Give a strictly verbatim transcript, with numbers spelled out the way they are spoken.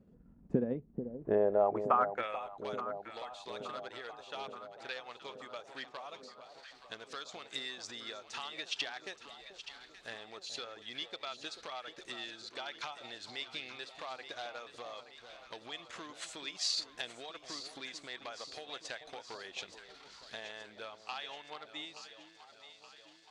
today. And uh, we stock uh, quite a large selection of it here at the shop. And today I want to talk to you about three products. And the first one is the uh, Tongass jacket. And what's uh, unique about this product is Guy Cotton is making this product out of uh, a windproof fleece and waterproof fleece made by the Polartec Corporation. And uh, I own one of these.